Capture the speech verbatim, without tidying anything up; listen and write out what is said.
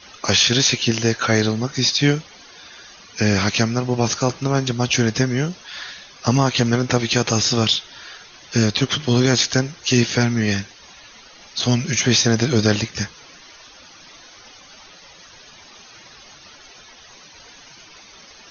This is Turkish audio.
aşırı şekilde kayrılmak istiyor. E, hakemler bu baskı altında bence maç yönetemiyor. Ama hakemlerin tabii ki hatası var. E, Türk futbolu gerçekten keyif vermiyor yani. Son üç beş senedir özellikle.